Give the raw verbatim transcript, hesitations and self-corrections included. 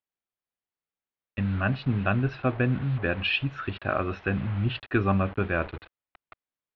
In manchen Landesverbänden werden Schiedsrichterassistenten nicht gesondert bewertet.